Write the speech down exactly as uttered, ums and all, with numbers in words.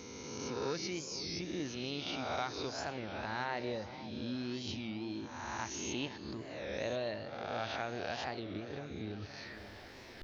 se fosse simplesmente parte orçamentária e de acerto, era, eu acharia bem tranquilo.